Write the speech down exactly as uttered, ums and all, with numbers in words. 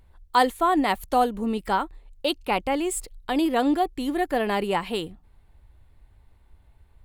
Alpha naphthol भूमिका एक catalyst आणि रंग तीव्र करणारी आहे.